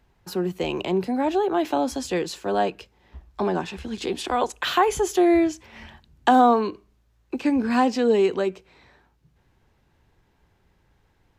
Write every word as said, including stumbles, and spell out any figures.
sort of thing, and congratulate my fellow sisters for, like, oh my gosh, I feel like James Charles. Hi, sisters. Um, congratulate, like,